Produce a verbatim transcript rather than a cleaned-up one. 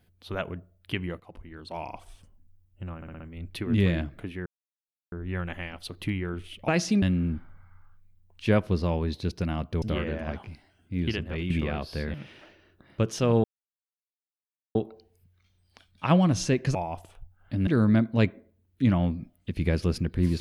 So that would give you a couple years off. You know what I mean? Two or yeah. three, because you're, you're a year and a half, so two years off. I seen, and Jeff was always just an outdoor starter. Yeah. Like he was he a baby a out there. Yeah. But so I want to say, because off, and I remember, like, you know, if you guys listen to previous